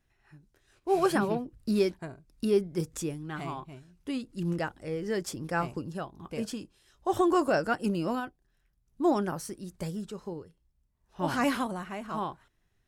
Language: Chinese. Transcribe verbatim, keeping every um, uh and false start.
不过我想讲伊的伊的热情啦吼，对音乐的热情甲分享吼，而且我反过过来讲，因为我讲孟文老师伊台语就好诶，我还好啦，还好。